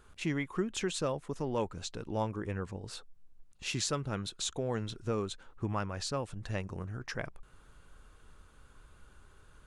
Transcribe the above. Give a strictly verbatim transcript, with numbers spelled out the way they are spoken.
She recruits herself with a locust at longer intervals. She sometimes scorns those whom I myself entangle in her trap.